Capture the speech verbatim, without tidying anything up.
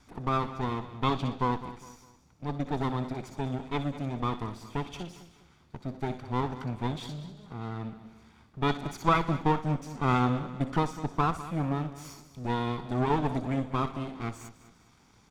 about uh, Belgian politics. Not because I want to explain you everything about our structures, that would take all the convention, um, but it's quite important um, because the past few months, the, the role of the Green Party has